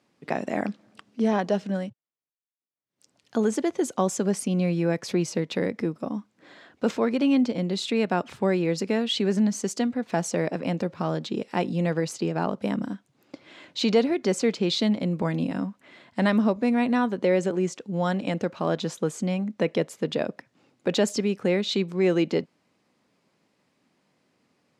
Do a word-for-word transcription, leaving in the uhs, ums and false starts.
go there. Yeah, definitely. Elizabeth is also a senior U X researcher at Google. Before getting into industry about four years ago, she was an assistant professor of anthropology at University of Alabama. She did her dissertation in Borneo, and I'm hoping right now that there is at least one anthropologist listening that gets the joke. But just to be clear, she really did.